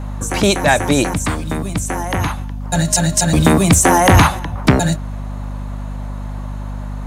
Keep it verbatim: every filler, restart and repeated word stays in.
Repeat that beat. When you inside out, gonna turn it, turn it, when you inside out, gonna